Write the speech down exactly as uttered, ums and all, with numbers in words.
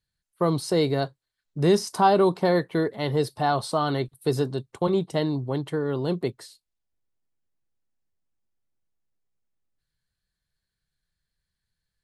from Sega. This title character and his pal Sonic visit the twenty ten Winter Olympics.